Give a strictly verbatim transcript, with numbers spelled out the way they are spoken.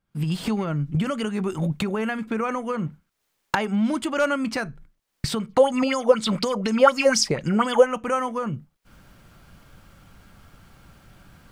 Dije, weón. Yo no quiero que, que weón a mis peruanos, weón. Hay muchos peruanos en mi chat. Son todos míos, weón. Son todos de mi audiencia. No me weón los peruanos, weón.